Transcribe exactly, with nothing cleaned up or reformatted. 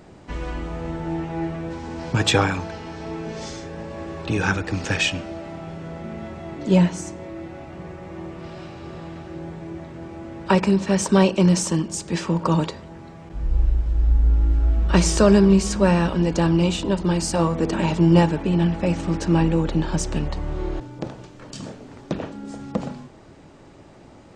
My child, do you have a confession? Yes. I confess my innocence before God. I solemnly swear on the damnation of my soul that I have never been unfaithful to my Lord and husband.